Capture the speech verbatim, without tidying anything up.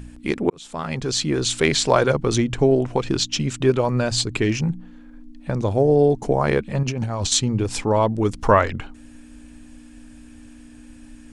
It was fine to see his face light up as he told what his chief did on this occasion, and the whole quiet engine house seemed to throb with pride.